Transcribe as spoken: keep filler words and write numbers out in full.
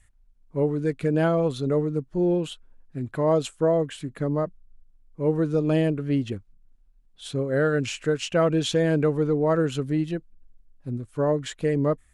over the canals and over the pools, and caused frogs to come up over the land of Egypt. So Aaron stretched out his hand over the waters of Egypt, and the frogs came up